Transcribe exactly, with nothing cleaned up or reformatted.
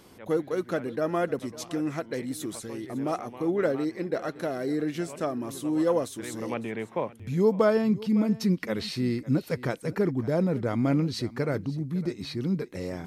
Akwai ƙauyuka da dama da ke cikin haɗari sosai, amma akwai wurare inda aka yi rajista masu yawa sosai. Biyo bayan kimancin ƙarshe na tsaka-tsakar gudanar damanar shekara dubu biyu da ishirin da ɗaya,